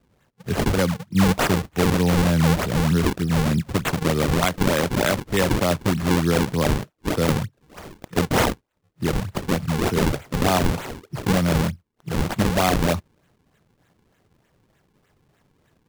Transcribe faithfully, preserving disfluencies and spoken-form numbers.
This is like a mix of Borderlands and Risk of Rain put together. Like it's an F P S R P G roguelike, so it's, yeah, it's definitely good. Um, if you wanna, yeah, it's not bad,